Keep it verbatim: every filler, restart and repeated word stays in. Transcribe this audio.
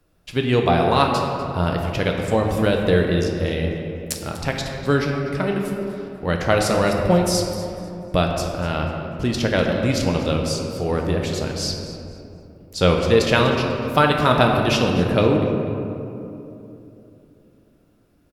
video by a lot. Uh, if you check out the forum thread, there is a uh, text version, kind of, where I try to summarize the points, but uh, please check out at least one of those for the exercise. So today's challenge, find a compound conditional in your code